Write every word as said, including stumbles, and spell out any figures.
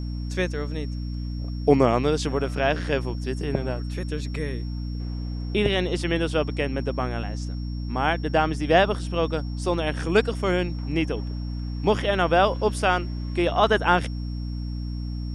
Twitter of niet? Onder andere, ze worden vrijgegeven op Twitter inderdaad. Twitter is gay. Iedereen is inmiddels wel bekend met de banga-lijsten. Maar de dames die wij hebben gesproken stonden er gelukkig voor hun niet op. Mocht je er nou wel op staan, kun je altijd aangeven